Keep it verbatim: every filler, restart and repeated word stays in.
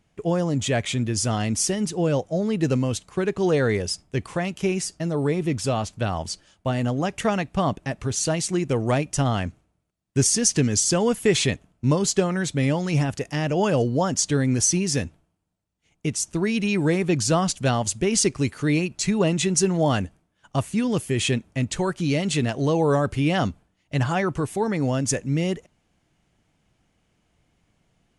Oil injection design sends oil only to the most critical areas, the crankcase and the rave exhaust valves, by an electronic pump at precisely the right time. The system is so efficient, most owners may only have to add oil once during the season. Its three D rave exhaust valves basically create two engines in one, a fuel-efficient and torquey engine at lower R P M, and higher-performing ones at mid